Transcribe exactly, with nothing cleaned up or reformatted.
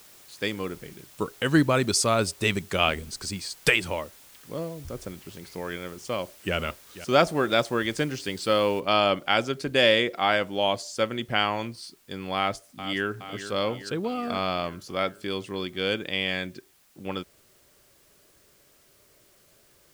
Stay motivated. For everybody besides David Goggins, because he stays hard. Well, that's an interesting story in and of itself. Yeah, I know. Yeah. So that's where that's where it gets interesting. So um, as of today, I have lost seventy pounds in the last, last year or year, so. Year, Say what? Um, so that feels really good. And one of the